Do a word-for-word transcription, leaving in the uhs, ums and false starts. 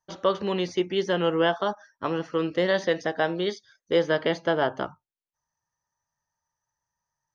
Els pocs municipis de Noruega amb la frontera sense canvis des d'aquesta data.